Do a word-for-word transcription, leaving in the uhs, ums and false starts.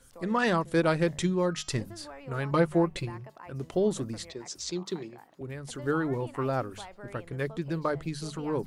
In my outfit, I had two large tins, nine by fourteen, and the poles of these tins, it seemed to me, would answer very well for ladders if I connected them by pieces of rope.